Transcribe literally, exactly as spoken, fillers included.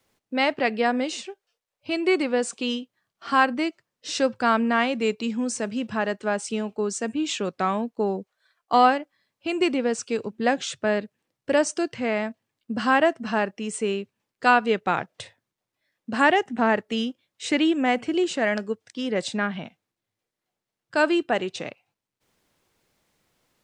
मैं प्रज्ञा मिश्र हिंदी दिवस की हार्दिक शुभकामनाएं देती हूँ सभी भारतवासियों को, सभी श्रोताओं को। और हिंदी दिवस के उपलक्ष्य पर प्रस्तुत है भारत भारती से काव्य पाठ। भारत भारती श्री मैथिली शरण गुप्त की रचना है। कवि परिचय।